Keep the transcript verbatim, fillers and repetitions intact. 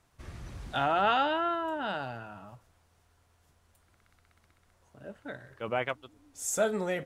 Oh. Clever. Go back up to... Suddenly,